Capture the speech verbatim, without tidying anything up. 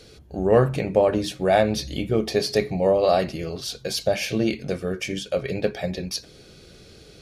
Rourke embodies Rand's egotistic moral ideals, especially the virtues of independence.